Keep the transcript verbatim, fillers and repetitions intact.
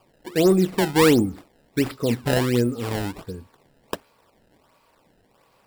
only for those his companion answered.